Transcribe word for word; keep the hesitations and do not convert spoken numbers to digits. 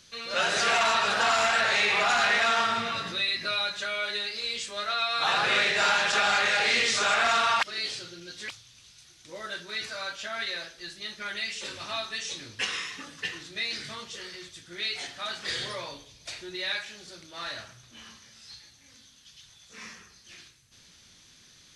Advaitacharya Ishvara. Advaitacharya Ishvara. Place of the material. Lord Advaita Acharya is the incarnation of Mahavishnu, whose main function is to create the cosmic world through the actions of Maya.